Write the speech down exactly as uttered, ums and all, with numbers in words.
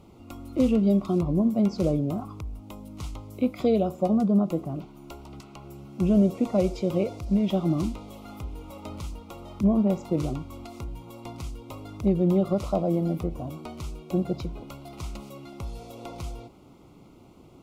Et je viens prendre mon pinceau liner et créer la forme de ma pétale. Je n'ai plus qu'à étirer légèrement mon V S P blanc et venir retravailler mes pétales un petit peu.